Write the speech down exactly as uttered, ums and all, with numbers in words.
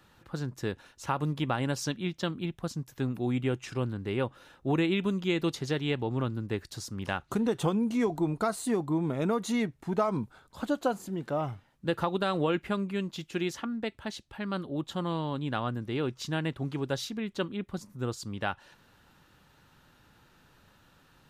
퍼센트, 사 분기 마이너스 일 점 일 퍼센트 등 오히려 줄었는데요. 올해 일 분기에도 제자리에 머물렀는데 그쳤습니다. 근데 전기요금, 가스요금, 에너지 부담 커졌지 않습니까? 네, 가구당 월 평균 지출이 삼백팔십팔만 오천 원이 나왔는데요. 지난해 동기보다 십일 점 일 퍼센트 늘었습니다.